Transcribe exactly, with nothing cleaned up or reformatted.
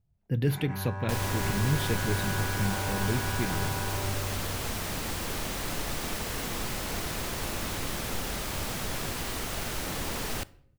The district supplies food to new settlers in Auckland for a brief period.